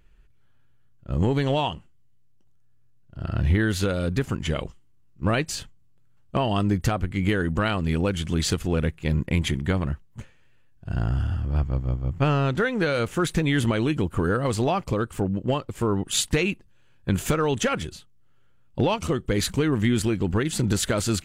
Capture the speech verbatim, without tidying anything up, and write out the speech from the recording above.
Uh, moving along. Uh, here's a different Joe. Writes, oh, on the topic of Gary Brown, the allegedly syphilitic and ancient governor. Uh, bah, bah, bah, bah, bah. During the first ten years of my legal career, I was a law clerk for one, for state and federal judges. A law clerk basically reviews legal briefs and discusses